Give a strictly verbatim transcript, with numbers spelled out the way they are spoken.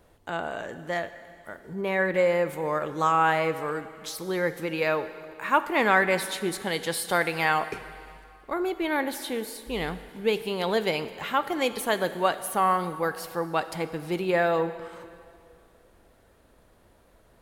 uh, that are narrative or live or just lyric video, how can an artist who's kind of just starting out, or maybe an artist who's, you know, making a living, how can they decide like what song works for what type of video?